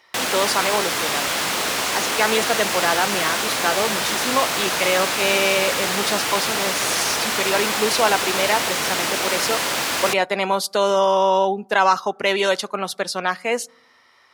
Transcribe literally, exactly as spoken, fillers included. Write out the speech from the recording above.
Todos han evolucionado. Así que a mí esta temporada me ha gustado muchísimo y creo que en muchas cosas es superior incluso a la primera, precisamente por eso, porque ya tenemos todo un trabajo previo hecho con los personajes